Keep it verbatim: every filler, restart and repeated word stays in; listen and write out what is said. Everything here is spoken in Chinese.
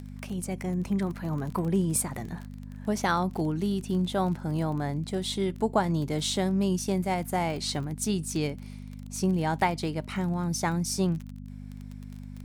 可以再跟听众朋友们鼓励一下的呢？我想要鼓励听众朋友们，就是不管你的生命现在在什么季节，心里要带着一个盼望，相信